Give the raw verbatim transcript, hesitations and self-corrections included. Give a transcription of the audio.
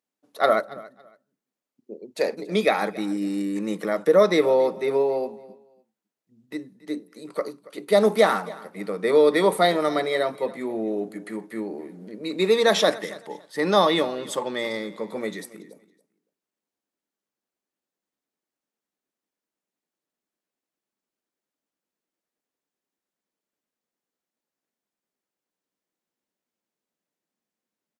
Allora, mhmm, cioè mi mi garbi Nicla, però devo devo de de in qua pi piano piano, capito, devo devo fare in una maniera un po' più più più più mi mi devi lascià il tempo, se no io non so come co come gestirlo.